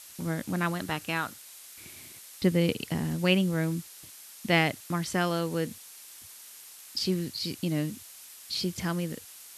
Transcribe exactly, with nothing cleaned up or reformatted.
when I went back out to the uh, waiting room, that Marcella would, she, she, you know, she'd tell me that